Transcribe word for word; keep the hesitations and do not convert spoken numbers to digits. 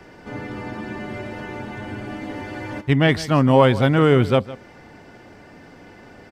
He makes no noise. I knew he was up.